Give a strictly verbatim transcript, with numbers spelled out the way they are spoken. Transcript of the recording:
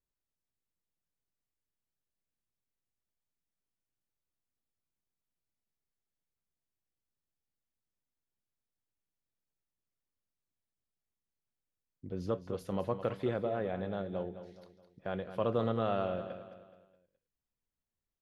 بالظبط، بس لما افكر فيها بقى، يعني انا لو، يعني فرضا ان انا